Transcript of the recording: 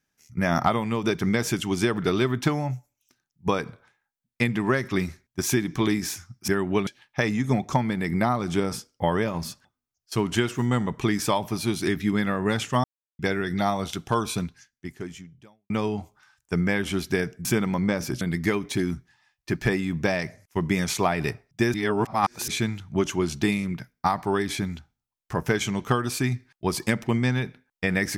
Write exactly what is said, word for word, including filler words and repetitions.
Now, I don't know that the message was ever delivered to them, but indirectly, the city police, they're willing, hey, you're going to come and acknowledge us or else. So just remember, police officers, if you enter a restaurant, you better acknowledge the person because you don't know the measures that send them a message and to go to to pay you back for being slighted. This operation, which was deemed Operation Professional Courtesy, was implemented and executed